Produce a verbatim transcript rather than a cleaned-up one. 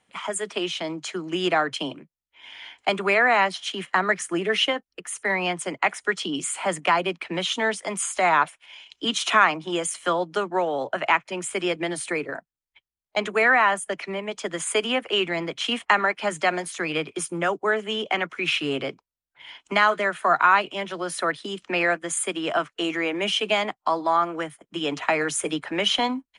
hesitation to lead our team. And whereas Chief Emmerich's leadership, experience, and expertise has guided commissioners and staff each time he has filled the role of acting city administrator. And whereas the commitment to the city of Adrian that Chief Emmerich has demonstrated is noteworthy and appreciated. Now, therefore, I, Angela Sword Heath, Mayor of the City of Adrian, Michigan, along with the entire City Commission,